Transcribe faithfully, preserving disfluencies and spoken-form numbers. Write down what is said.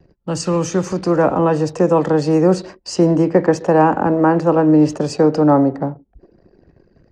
La solució futura en la gestió dels residus s'indica que estarà en mans de l'Administració autonòmica.